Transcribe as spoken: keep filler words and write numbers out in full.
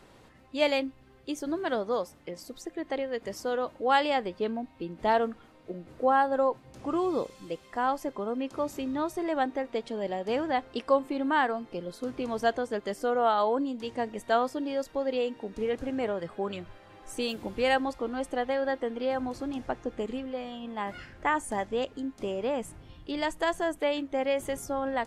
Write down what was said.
Yellen y su número dos, el subsecretario de Tesoro Walia Adeyemo, pintaron un cuadro crudo de caos económico si no se levanta el techo de la deuda y confirmaron que los últimos datos del Tesoro aún indican que Estados Unidos podría incumplir el primero de junio. Si incumpliéramos con nuestra deuda tendríamos un impacto terrible en la tasa de interés, y las tasas de intereses son la